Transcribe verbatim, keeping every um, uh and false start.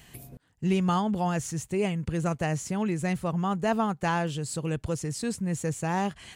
Les membres ont assisté à une présentation les informant davantage sur le processus nécessaire